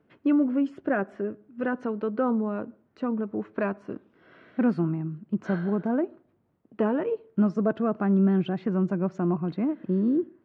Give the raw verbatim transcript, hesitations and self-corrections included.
Nie mógł wyjść z pracy. Wracał do domu, a ciągle był w pracy. Rozumiem. I co było dalej? Dalej? No zobaczyła pani męża siedzącego w samochodzie i...